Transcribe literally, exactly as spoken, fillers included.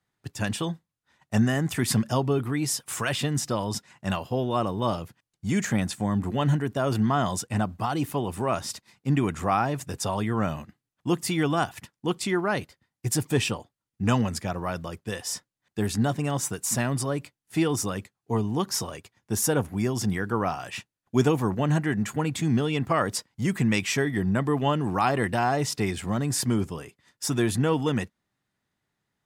potential. And then through some elbow grease, fresh installs, and a whole lot of love, you transformed one hundred thousand miles and a body full of rust into a drive that's all your own. Look to your left. Look to your right. It's official. No one's got a ride like this. There's nothing else that sounds like, feels like, or looks like the set of wheels in your garage. With over one hundred twenty-two million parts, you can make sure your number one ride or die stays running smoothly. So there's no limit